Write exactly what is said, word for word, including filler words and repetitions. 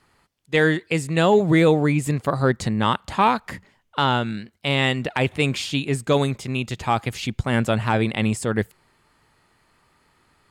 there is no real reason for her to not talk. Um, and I think she is going to need to talk if she plans on having any sort of